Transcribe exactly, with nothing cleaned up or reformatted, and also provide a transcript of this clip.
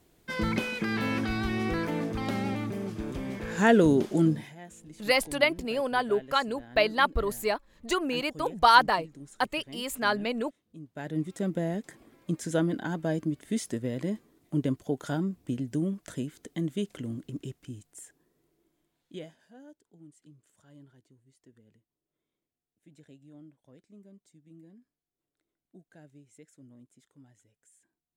Hello und herzlich restaurant ਨੇ ਉਨ੍ਹਾਂ ਲੋਕਾਂ ਨੂੰ ਪਹਿਲਾਂ ਪਰੋਸਿਆ ਜੋ ਮੇਰੇ ਤੋਂ ਬਾਅਦ ਆਏ ਅਤੇ ਇਸ ਨਾਲ ਮੈਨੂੰ in Baden-Württemberg in Zusammenarbeit mit Wüstewelle und dem Programm Bildung trifft Entwicklung im E P I Z. Ihr hört uns im freien Radio Wüstewelle für die Region Reutlingen-Tübingen U K W sechsundneunzig Komma sechs.